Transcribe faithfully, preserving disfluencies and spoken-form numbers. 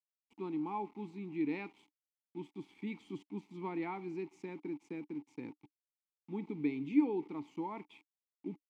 custo animal, custos indiretos, custos fixos, custos variáveis, etc, etc, etcétera. Muito bem. De outra sorte, o